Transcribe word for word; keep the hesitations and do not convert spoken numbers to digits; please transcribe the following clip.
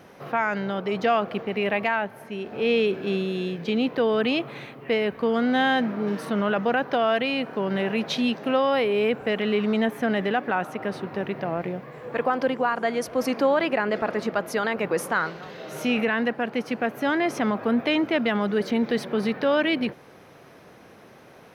Fanno dei giochi per i ragazzi e i genitori per, con, sono laboratori con il riciclo e per l'eliminazione della plastica sul territorio. Per quanto riguarda gli espositori, grande partecipazione anche quest'anno. Sì, grande partecipazione, siamo contenti, abbiamo duecento espositori, di